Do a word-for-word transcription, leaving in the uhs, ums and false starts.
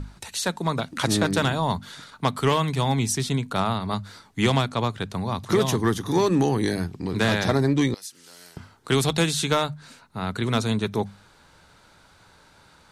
택시 잡고 막 같이 음. 갔잖아요. 막 그런 경험이 있으시니까 막 위험할까봐 그랬던 것 같고요. 그렇죠, 그렇죠. 그건 뭐 예, 뭐 네. 잘한 행동인 것 같습니다. 그리고 서태지 씨가 아 그리고 나서 이제 또